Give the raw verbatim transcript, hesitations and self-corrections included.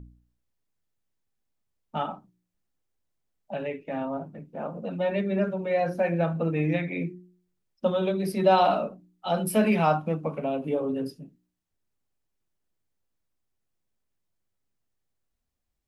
हाँ। अरे क्या बात है, क्या बात है, मैंने भी ना तुम्हें ऐसा एग्जांपल दे दिया कि समझ लो कि सीधा आंसर ही हाथ में पकड़ा दिया हो जैसे।